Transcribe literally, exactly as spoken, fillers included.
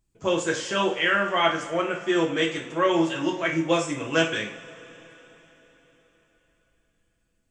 Post that showed Aaron Rodgers on the field making throws and looked like he wasn't even limping.